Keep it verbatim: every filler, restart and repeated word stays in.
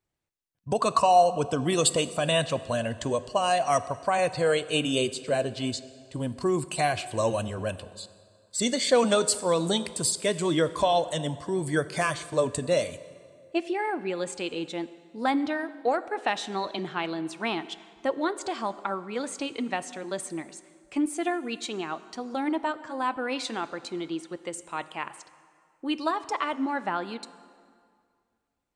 Book a call with the Real Estate Financial Planner to apply our proprietary eighty-eight strategies to improve cash flow on your rentals. See the show notes for a link to schedule your call and improve your cash flow today. If you're a real estate agent, lender, or professional in Highlands Ranch that wants to help our real estate investor listeners, consider reaching out to learn about collaboration opportunities with this podcast. We'd love to add more value to